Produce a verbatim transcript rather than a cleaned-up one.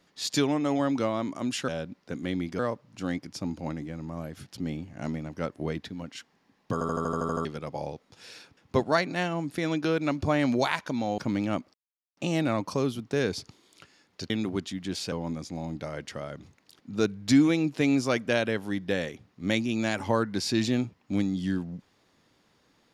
Still don't know where I'm going. I'm, I'm sure that, that made me go, I'll drink at some point again in my life. It's me. I mean, I've got way too much burr, give it up all. But right now, I'm feeling good, and I'm playing Whack-A-Mole coming up. And I'll close with this, to end what you just said on this long diatribe. The doing things like that every day, making that hard decision when you're